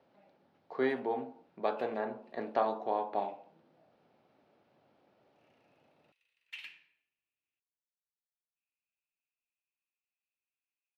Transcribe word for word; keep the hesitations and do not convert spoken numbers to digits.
Kueh Bom Butter Naan and Tau Kwa Pau.